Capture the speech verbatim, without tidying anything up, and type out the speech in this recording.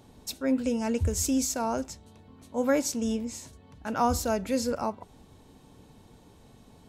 sprinkling a little sea salt over its leaves and also a drizzle of